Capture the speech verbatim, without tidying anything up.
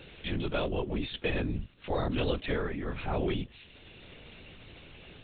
about what we spend for our military or how we